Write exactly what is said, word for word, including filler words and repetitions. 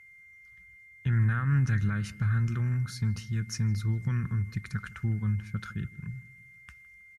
Im Namen der Gleichbehandlung sind hier Zensoren und Diktatoren vertreten.